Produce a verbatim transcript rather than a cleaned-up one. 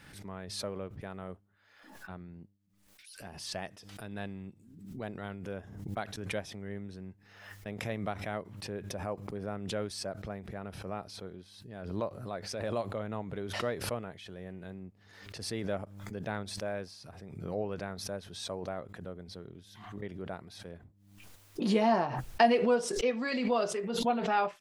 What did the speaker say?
my solo piano um, uh, set, and then went round the back to the dressing rooms, and then came back out to, to help with um, Joe's set, playing piano for that. So it was yeah, it was a lot, like I say, a lot going on, but it was great fun actually, and, and to see the the downstairs. I think all the downstairs was sold out at Cadogan, so it was a really good atmosphere. Yeah, and it was, it really was. It was one of our